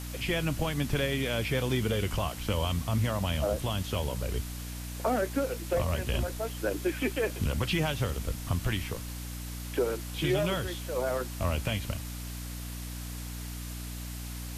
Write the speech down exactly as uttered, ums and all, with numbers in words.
She had an appointment today. Uh, she had to leave at eight o'clock, so I'm I'm here on my own, right. Flying solo, baby. All right, good. Thanks All right, for my question then. Yeah, but she has heard of it, I'm pretty sure. Good. She's you a nurse. A great show, Howard. All right, thanks, man.